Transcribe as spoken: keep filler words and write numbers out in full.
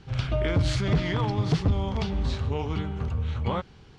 Если я уснуть, говорю,